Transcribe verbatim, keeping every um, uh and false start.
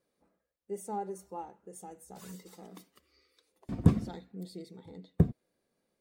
This side is flat, this side's starting to curve. Sorry, I'm just using my hand.